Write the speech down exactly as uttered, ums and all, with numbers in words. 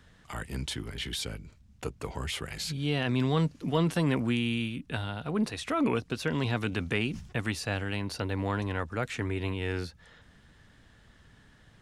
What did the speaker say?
are into, as you said, the, the horse race. Yeah, I mean, one one thing that we, uh, I wouldn't say struggle with, but certainly have a debate every Saturday and Sunday morning in our production meeting is